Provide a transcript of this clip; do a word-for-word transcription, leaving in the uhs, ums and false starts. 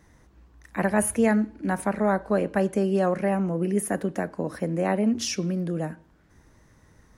Argazkian, Nafarroako epaitegi aurrean mobilizatutako jendearen sumindura.